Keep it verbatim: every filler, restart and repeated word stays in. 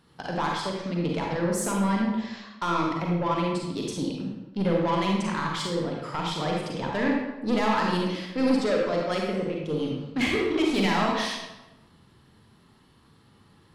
of actually coming together with someone um, and wanting to be a team, you know, wanting to actually like crush life together. You know, I mean, we always joke like life is a big game, you know,